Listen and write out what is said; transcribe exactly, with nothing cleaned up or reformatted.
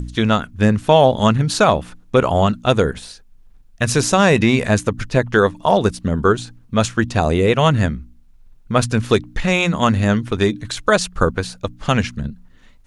do not then fall on himself, but on others. And society, as the protector of all its members, must retaliate on him, must inflict pain on him for the express purpose of punishment,